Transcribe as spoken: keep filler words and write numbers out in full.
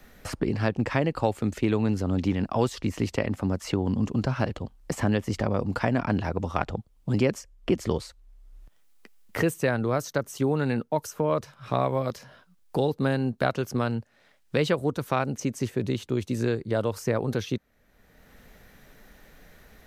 Es beinhalten keine Kaufempfehlungen, sondern dienen ausschließlich der Information und Unterhaltung. Es handelt sich dabei um keine Anlageberatung. Und jetzt geht's los. Christian, du hast Stationen in Oxford, Harvard, Goldman, Bertelsmann. Welcher rote Faden zieht sich für dich durch diese ja doch sehr unterschiedlichen